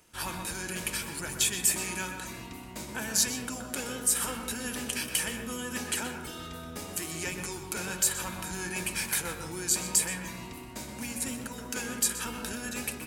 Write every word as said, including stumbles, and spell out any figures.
Humperdinck, ratcheted up, as Engelbert Humperdinck came by the cup. The Engelbert Humperdinck Club was in town, with Engelbert Humperdinck